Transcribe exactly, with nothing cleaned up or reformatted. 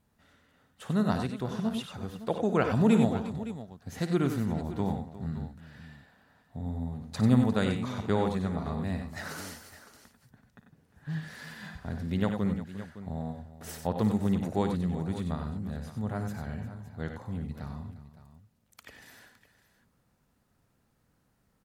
저는 아직도 한없이 가벼워서 떡국을 아무리 먹어도 세 그릇을 먹어도 음, 어, 작년보다 이 가벼워지는 마음에 민혁군 어, 어떤 부분이 무거워지는지 모르지만 네, 스물한 살 웰컴입니다.